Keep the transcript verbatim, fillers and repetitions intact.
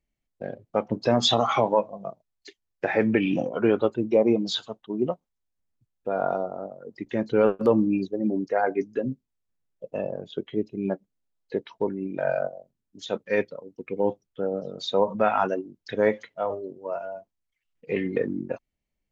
فكنت أنا بصراحة بحب الرياضات الجري مسافات طويلة. فدي كانت رياضة بالنسبة لي ممتعة جدا. آه، فكرة إنك تدخل آه، مسابقات أو بطولات، آه، سواء بقى على التراك أو آه،